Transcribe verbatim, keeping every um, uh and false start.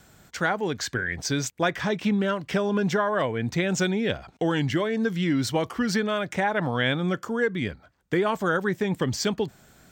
Travel experiences like hiking Mount Kilimanjaro in Tanzania or enjoying the views while cruising on a catamaran in the Caribbean. They offer everything from simple